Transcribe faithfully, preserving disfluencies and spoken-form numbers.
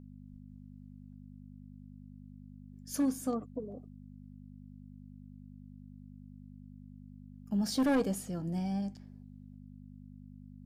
そうそうそう。面白いですよね。